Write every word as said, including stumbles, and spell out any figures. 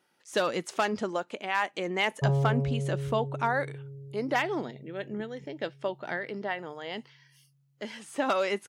So it's fun to look at, and that's a fun piece of folk art in Dinoland. You wouldn't really think of folk art in Dinoland. So it's